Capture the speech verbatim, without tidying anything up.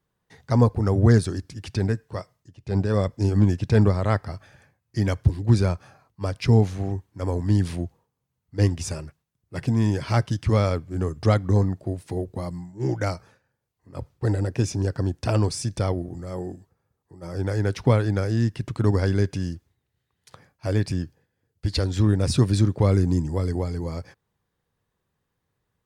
Kama kuna uwezo ikitendekwa ikitendewa mimi ikitendwa haraka inapunguza machovu na maumivu mengi sana. Lakini haki ikiwa you know dragged on kwa, kwa muda unakwenda na kesi miaka mitano sita una, una ina, inachukua ina hii kitu kidogo haileti haileti picha nzuri na sio vizuri kwa wale nini wale wale wa